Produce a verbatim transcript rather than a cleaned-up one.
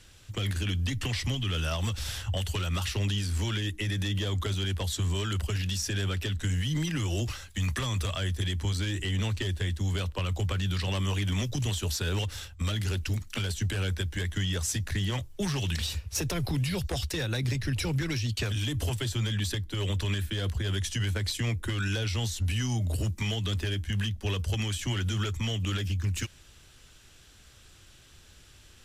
Malgré le déclenchement de l'alarme, entre la marchandise volée et les dégâts occasionnés par ce vol, le préjudice s'élève à quelques huit mille euros. Une plainte a été déposée et une enquête a été ouverte par la compagnie de gendarmerie de Montcouton-sur-Sèvre. Malgré tout, la supérette a pu accueillir ses clients aujourd'hui. C'est un coup dur porté à l'agriculture biologique. Les professionnels du secteur ont en effet appris avec stupéfaction que l'agence Bio, groupement d'intérêt public pour la promotion et le développement de l'agriculture